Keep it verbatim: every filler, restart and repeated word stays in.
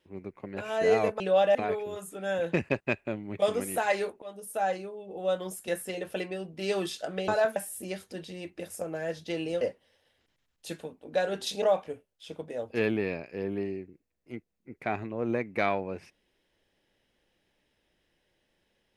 do comercial. Ah, ele é maravilhoso, né? Muito quando bonito. Saiu, quando saiu o anúncio que ia ser ele, eu falei, meu Deus, a melhor acerto de personagem, de elenco. É, tipo, o garotinho próprio, Chico Bento. Ele é, ele encarnou legal, assim.